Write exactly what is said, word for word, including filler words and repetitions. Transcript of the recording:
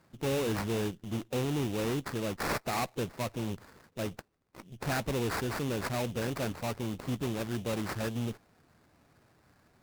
is the the only way to like stop the fucking like capitalist system that's hell bent on fucking keeping everybody's head in the